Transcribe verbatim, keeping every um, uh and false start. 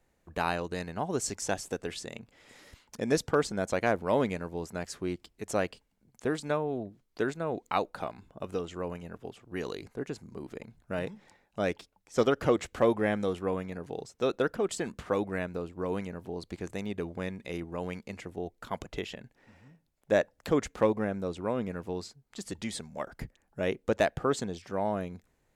dialed in and all the success that they're seeing. And this person that's like, I have rowing intervals next week. It's like, there's no, there's no outcome of those rowing intervals really. They're just moving, right? Mm-hmm. Like, so their coach programmed those rowing intervals. The, their coach didn't program those rowing intervals because they need to win a rowing interval competition. Mm-hmm. That coach programmed those rowing intervals just to do some work, right? But that person is drawing